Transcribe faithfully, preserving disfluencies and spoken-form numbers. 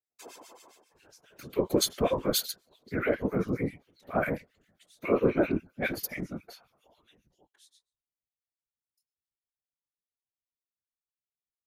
The book was published irregularly by Berliman Entertainment.